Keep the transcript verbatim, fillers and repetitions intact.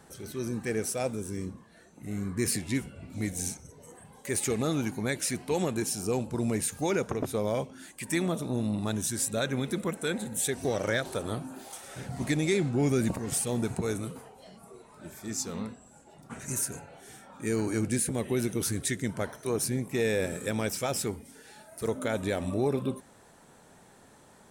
As pessoas interessadas em, em decidir, me questionando de como é que se toma a decisão por uma escolha profissional, que tem uma, uma necessidade muito importante de ser correta, né? Porque ninguém muda de profissão depois, né? Difícil, né? Difícil. Eu, eu disse uma coisa que eu senti que impactou, assim, que é, é mais fácil trocar de amor do que